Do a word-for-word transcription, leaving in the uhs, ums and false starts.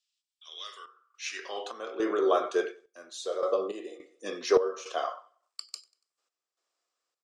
However, she ultimately relented and set up a meeting in Georgetown.